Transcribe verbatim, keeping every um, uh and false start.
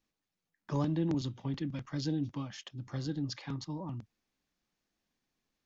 Glendon was appointed by President Bush to the President's Council on